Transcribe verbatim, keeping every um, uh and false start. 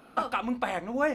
ตะกะมึงแปลกนะเว้ย